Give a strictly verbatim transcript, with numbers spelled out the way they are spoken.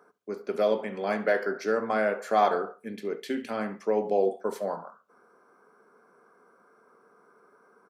with developing linebacker Jeremiah Trotter into a two-time Pro Bowl performer.